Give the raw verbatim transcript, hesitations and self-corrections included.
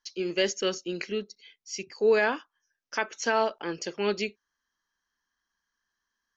investors include Sequoia Capital and technology